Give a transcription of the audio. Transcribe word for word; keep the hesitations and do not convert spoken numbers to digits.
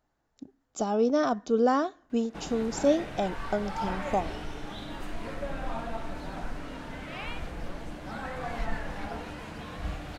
Zarinah Abdullah, Wee Choon Seng, and Ng Teng Fong.